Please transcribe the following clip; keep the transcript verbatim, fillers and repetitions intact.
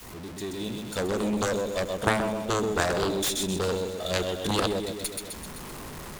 covering the Otranto barrage in the Adriatic.